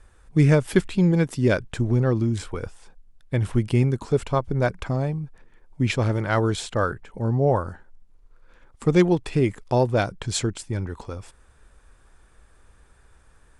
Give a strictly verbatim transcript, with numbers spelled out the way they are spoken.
We have fifteen minutes yet to win or lose with, and if we gain the cliff top in that time, we shall have an hour's start, or more, for they will take all that to search the undercliff.